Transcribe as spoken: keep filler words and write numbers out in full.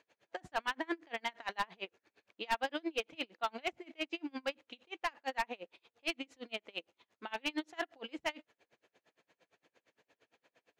समाधान करण्यात आलं आहे. यावरून येथील काँग्रेस नेत्याची मुंबईत किती ताकद आहे हे दिसून येते. मागणीनुसार पोलीस आयुक्त